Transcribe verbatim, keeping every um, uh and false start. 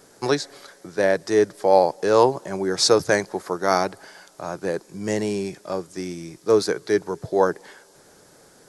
families that did fall ill, and we are so thankful for God uh, that many of the those that did report